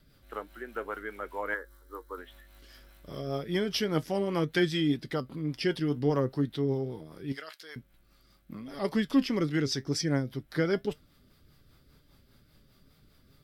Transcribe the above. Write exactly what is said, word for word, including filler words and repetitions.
трамплин да вървим нагоре за бъдеще. А, иначе на фона на тези така четири отбора, които играхте, ако изключим, разбира се, класирането, къде по